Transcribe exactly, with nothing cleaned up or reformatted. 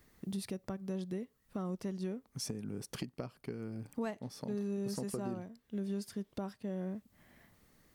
du skatepark d'H D, enfin Hôtel Dieu. C'est le street park euh, ouais, en centre, le, au centre-ville. C'est ça, ouais. Le vieux street park euh,